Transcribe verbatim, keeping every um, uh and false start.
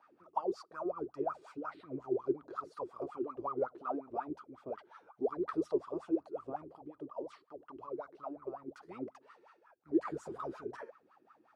Ausgauer, der Flaschenwein, Christoph Raffelt und Holger Klein Weintrinker. Woran Christoph Raffelt Wein probiert und ausspuckt und Holger Klein Wein trinkt. Mit Christoph Raffelt.